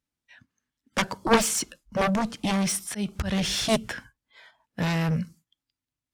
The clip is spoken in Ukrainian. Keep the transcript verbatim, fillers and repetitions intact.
Так ось, мабуть, і ось цей перехід